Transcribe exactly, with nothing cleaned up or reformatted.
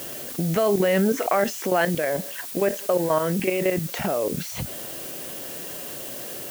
The limbs are slender with elongated toes.